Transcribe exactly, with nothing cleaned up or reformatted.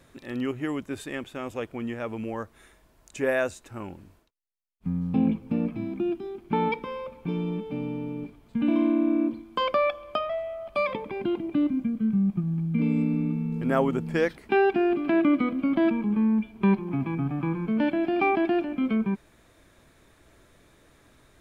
And you'll hear what this amp sounds like when you have a more jazz tone. And now with a pick.